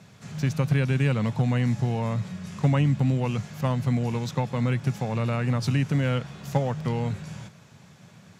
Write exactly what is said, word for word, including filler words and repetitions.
sista tredjedelen och komma in på, komma in på mål, framför mål och skapa de riktigt farliga lägena. Så lite mer fart och